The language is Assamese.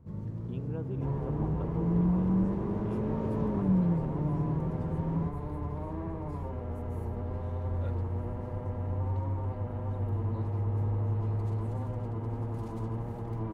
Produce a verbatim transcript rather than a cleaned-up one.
ইংৰাজী লিখিত শব্দটোৰ